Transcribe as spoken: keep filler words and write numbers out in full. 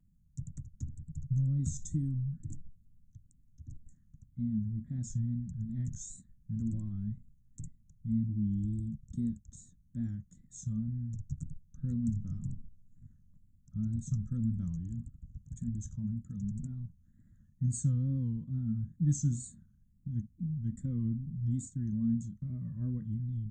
noise two, and we pass in an X and a Y, and we get back some Perlin val, uh, some Perlin value, which I'm just calling Perlin val. And so uh, this is the, the code. These three lines are, are what you need